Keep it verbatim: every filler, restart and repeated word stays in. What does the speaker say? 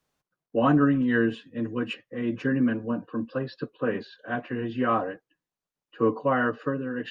Wandering years in which a journeyman went from place to place after his yacht to acquire further experience.